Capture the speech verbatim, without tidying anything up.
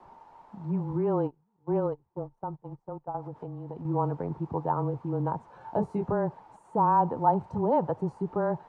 you really, really feel something so dark within you that you want to bring people down with you. And that's a super sad life to live. That's a super